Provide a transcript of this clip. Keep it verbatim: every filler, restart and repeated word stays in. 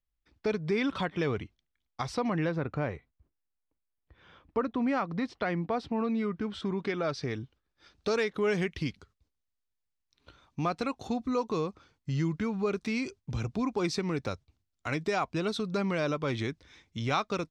तर देईल खाटल्यावरी असं म्हणल्यासारखं आहे. पण तुम्ही अगदीच टाइमपास म्हणून यूट्यूब सुरू केलं असेल तर एक वेळ हे ठीक. मात्र खूप लोक यूट्यूबवरती भरपूर पैसे मिळतात आणि ते आपल्याला सुद्धा मिळायला पाहिजेत याकरता